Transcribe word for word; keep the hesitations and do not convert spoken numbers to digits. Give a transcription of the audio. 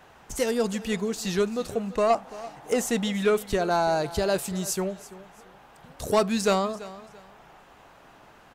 extérieur du pied gauche si je ne me trompe pas. Et c'est Bibilov qui a la, qui a la finition. trois buts à un.